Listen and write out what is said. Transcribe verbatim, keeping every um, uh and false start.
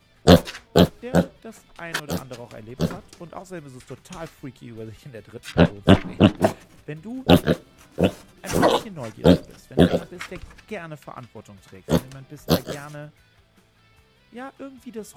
der das eine oder andere auch erlebt hat. Und außerdem ist es total freaky, über sich in der dritten Person zu reden. Wenn du ein bisschen neugierig bist, wenn du jemand bist, der gerne Verantwortung trägt, wenn du jemand bist, der gerne ja irgendwie das